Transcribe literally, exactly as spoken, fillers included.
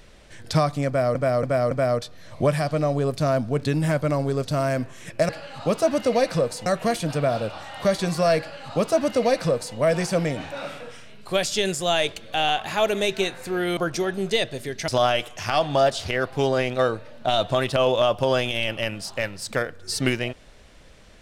talking about about about about what happened on Wheel of Time, what didn't happen on Wheel of Time, and what's up with the White Cloaks? Our questions about it. Questions like, what's up with the White Cloaks? Why are they so mean? Questions like uh, how to make it through or Jordan dip if you're trying. Like how much hair pulling or uh, ponytail uh, pulling and and and skirt smoothing.